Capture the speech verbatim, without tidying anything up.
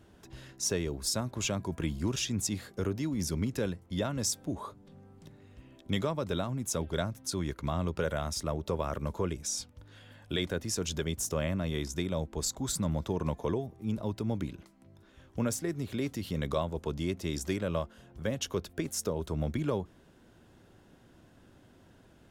se je v Sakušaku pri Juršincih rodil izumitelj Janez Puh. Njegova delavnica v Gradcu je kmalu prerasla v tovarno koles. Leta tisoč devetsto ena je izdelal poskusno motorno kolo in avtomobil. V naslednjih letih je njegovo podjetje izdelalo več kot petsto avtomobilov,